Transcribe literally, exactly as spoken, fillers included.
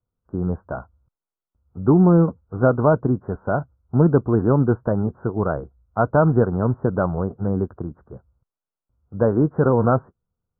места. Думаю, за два-три часа мы доплывем до станицы Урай, а там вернемся домой на электричке. До вечера у нас